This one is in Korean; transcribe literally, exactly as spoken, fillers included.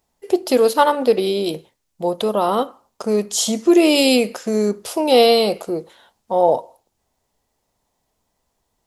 피티로 사람들이 뭐더라? 그 지브리 그 풍의 그, 어,